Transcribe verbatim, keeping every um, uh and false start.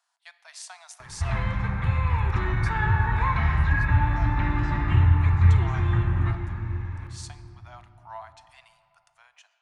Yet they sing as they say.